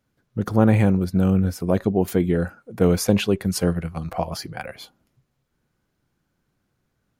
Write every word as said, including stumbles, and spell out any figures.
McLenaghan was known as a likable figure, though essentially conservative on policy matters.